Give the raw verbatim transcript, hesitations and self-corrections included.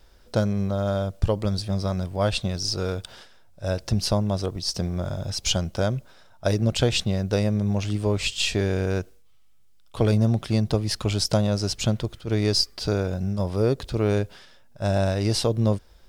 Ten problem związany właśnie z tym, co on ma zrobić z tym sprzętem, a jednocześnie dajemy możliwość kolejnemu klientowi skorzystania ze sprzętu, który jest nowy, który jest odnowiony.